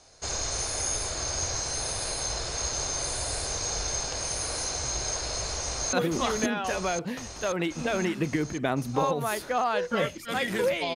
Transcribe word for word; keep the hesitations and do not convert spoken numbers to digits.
With you now. Don't eat, don't eat the Goopy Man's balls. Oh my god! I quit.